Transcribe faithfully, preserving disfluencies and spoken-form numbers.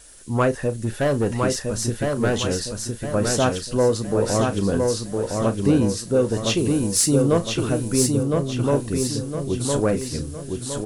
might have defended might his specific measures by such plausible arguments, but these, though the chief, seem not to have been the motives which swayed him.